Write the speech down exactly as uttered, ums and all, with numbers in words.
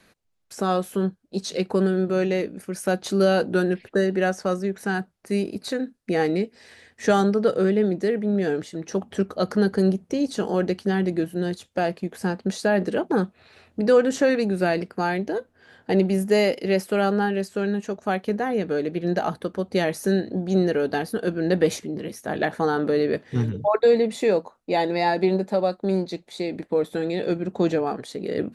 Sağ olsun iç ekonomi böyle fırsatçılığa dönüp de biraz fazla yükselttiği için yani şu anda da öyle midir bilmiyorum. Şimdi çok Türk akın akın gittiği için oradakiler de gözünü açıp belki yükseltmişlerdir ama bir de orada şöyle bir güzellik vardı. Hani bizde restorandan restorana çok fark eder ya böyle birinde ahtapot yersin bin lira ödersin öbüründe beş bin lira isterler falan böyle bir. Hı hı. Orada öyle bir şey yok. Yani veya birinde tabak minicik bir şey bir porsiyon gelir öbürü kocaman bir şey gelir.